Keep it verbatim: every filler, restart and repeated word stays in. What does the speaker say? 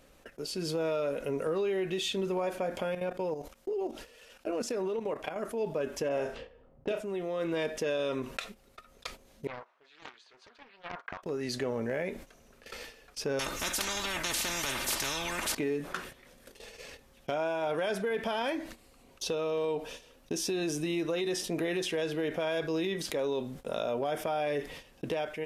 This is uh, an earlier edition of the Wi-Fi Pineapple. A little, I don't want to say a little more powerful, but uh, definitely one that um, you know, is used. And sometimes you can have a couple of these going, right? So that's an older edition, but it still works good. Uh, Raspberry Pi. So this is the latest and greatest Raspberry Pi, I believe. It's got a little uh, Wi-Fi adapter